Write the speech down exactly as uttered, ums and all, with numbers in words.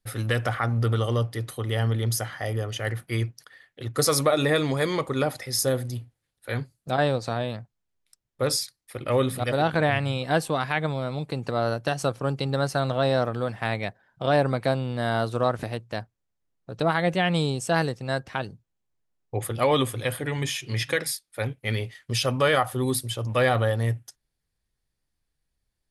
في الداتا حد بالغلط يدخل يعمل يمسح حاجة مش عارف ايه. القصص بقى اللي هي المهمة كلها فتحسها في دي، فاهم؟ ايوه صحيح. بس في الأول وفي في الآخر الاخر يعني اسوأ حاجه م- ممكن تبقى تحصل فرونت اند، مثلا غير لون حاجه، غير مكان آه، زرار في حته، بتبقى حاجات يعني سهله انها تتحل. وفي الأول وفي الآخر مش مش كارثة، فاهم؟ يعني مش هتضيع فلوس، مش هتضيع بيانات.